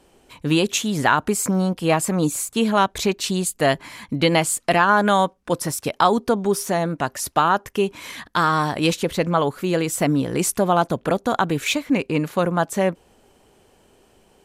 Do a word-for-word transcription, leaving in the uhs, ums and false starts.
Větší zápisník, já jsem ji stihla přečíst dnes ráno po cestě autobusem, pak zpátky a ještě před malou chvíli jsem ji listovala, to proto, aby všechny informace